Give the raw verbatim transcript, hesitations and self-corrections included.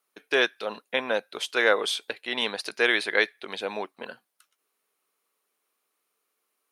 Prioriteet on ennetustegevus ehk inimeste tervisekäitumise muutmine.